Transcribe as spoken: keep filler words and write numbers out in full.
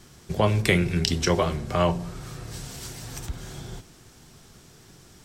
軍徑唔見咗個銀包